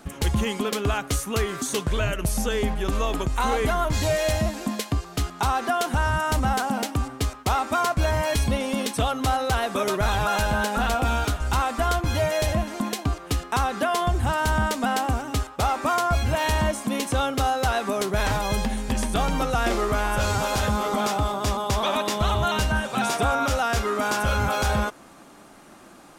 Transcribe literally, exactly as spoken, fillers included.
A king living like a slave, so glad I'm saved, your love a crave. I don't dare, I don't hammer. Papa bless me, turn my life around. I don't dare, I don't hammer. Papa bless me, turn my life around. He's turned my life around.